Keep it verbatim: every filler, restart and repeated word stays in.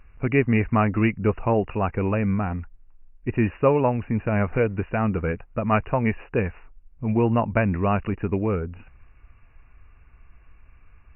Forgive me if my Greek doth halt like a lame man. It is so long since I have heard the sound of it, that my tongue is stiff, and will not bend rightly to the words.